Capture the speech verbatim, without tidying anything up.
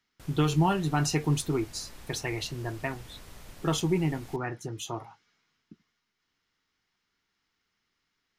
Dos molls van ser construïts, que segueixen dempeus, però sovint eren coberts amb sorra.